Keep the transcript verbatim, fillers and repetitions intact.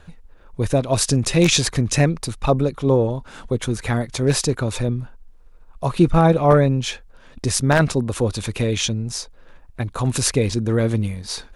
with that ostentatious contempt of public law which was characteristic of him, occupied Orange, dismantled the fortifications, and confiscated the revenues.